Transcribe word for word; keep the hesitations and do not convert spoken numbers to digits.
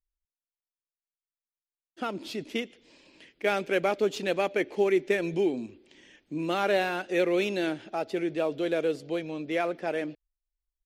Am citit că a întrebat-o cineva pe Corrie ten Boom, marea eroină a celui de-al doilea război mondial, care